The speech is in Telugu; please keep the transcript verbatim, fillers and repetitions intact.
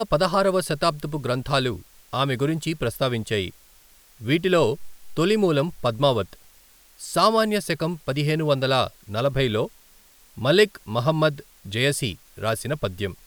పదహారవ శతాబ్దపు గ్రంథాలు ఆమె గురించి ప్రస్తావించాయి, వీటిలో తొలి మూలం పద్మావత్, సామాన్య శకం పదిహేను వందల నలభైలో మలిక్ మహమ్మద్ జయసి రాసిన పద్యం.